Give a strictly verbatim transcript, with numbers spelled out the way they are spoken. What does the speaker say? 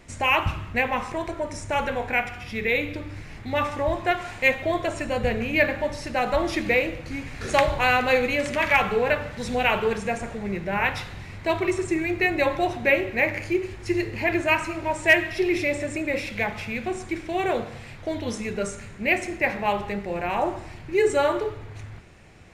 Estado, né, uma afronta contra o Estado democrático de direito, uma afronta é, contra a cidadania, né, contra os cidadãos de bem, que são a maioria esmagadora dos moradores dessa comunidade. Então a Polícia Civil entendeu por bem, né, que se realizassem uma série de diligências investigativas que foram conduzidas nesse intervalo temporal, visando